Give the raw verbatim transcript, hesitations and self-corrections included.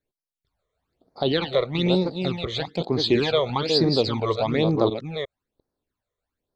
A llarg termini, el projecte considera un màxim desenvolupament del